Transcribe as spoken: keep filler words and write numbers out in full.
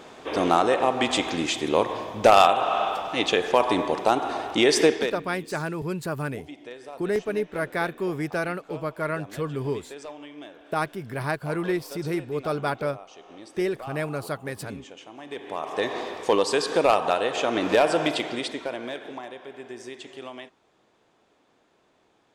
a bicicliștilor, dar aici e foarte important, este pe तपाईं चाहनुहुन्छ भने कुनै पनि प्रकारको वितरण उपकरण छोड्नुहोस् ताकि ग्राहकहरूले सिधै बोतलबाट तेल खन्याउन सक्नेछन्। folosesc radare și amendează bicicliștii care merg cu mai repede de zece kilometri.